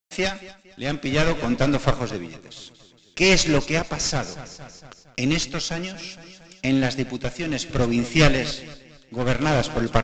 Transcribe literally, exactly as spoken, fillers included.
le han pillado contando fajos de billetes. ¿Qué es lo que ha pasado en estos años en las diputaciones provinciales gobernadas por el Partido